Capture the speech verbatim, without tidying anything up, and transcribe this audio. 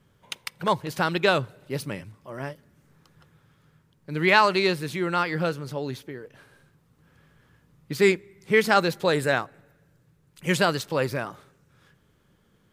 Come on, it's time to go. Yes, ma'am. All right. And the reality is, is you are not your husband's Holy Spirit. You see, here's how this plays out. Here's how this plays out.